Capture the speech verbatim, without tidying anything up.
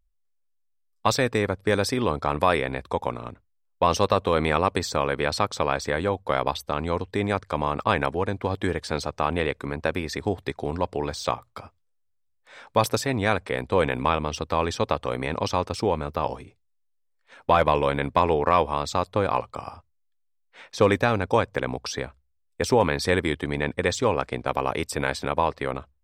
Aseet eivät vielä silloinkaan vaienneet kokonaan, vaan sotatoimia Lapissa olevia saksalaisia joukkoja vastaan jouduttiin jatkamaan aina vuoden tuhatyhdeksänsataaneljäkymmentäviisi huhtikuun lopulle saakka. Vasta sen jälkeen toinen maailmansota oli sotatoimien osalta Suomelta ohi. Vaivalloinen paluu rauhaan saattoi alkaa. Se oli täynnä koettelemuksia, ja Suomen selviytyminen edes jollakin tavalla itsenäisenä valtiona